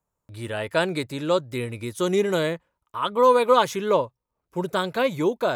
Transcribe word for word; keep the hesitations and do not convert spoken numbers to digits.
गिरायकान घेतिल्लो देणगेचो निर्णय आगळोवेगळो आशिल्लो, पूण तांकां येवकार.